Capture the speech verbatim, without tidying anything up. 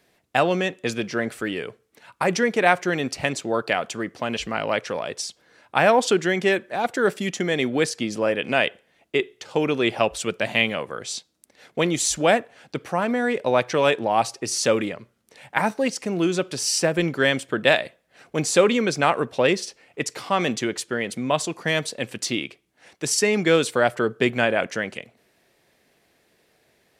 Element is the drink for you. I drink it after an intense workout to replenish my electrolytes. I also drink it after a few too many whiskeys late at night. It totally helps with the hangovers. When you sweat, the primary electrolyte lost is sodium. Athletes can lose up to seven grams per day. When sodium is not replaced, it's common to experience muscle cramps and fatigue. The same goes for after a big night out drinking.